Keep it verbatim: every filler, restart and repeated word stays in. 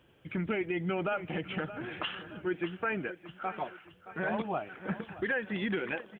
You completely ignored that picture, which explained it. Back off. Go away. We don't see you doing it.